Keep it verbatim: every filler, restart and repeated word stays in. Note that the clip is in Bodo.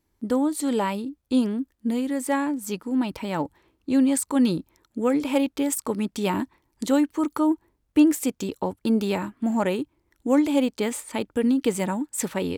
द' जुलाइ इं नैरोजा जिगु मायथाइयाव, इउनेस्क'नि world heritage कमिटिआ जयपुरखौ pink city of India महरै वर्ल्ड हेरिटेज साइटफोरनि गेजेराव सोफायो।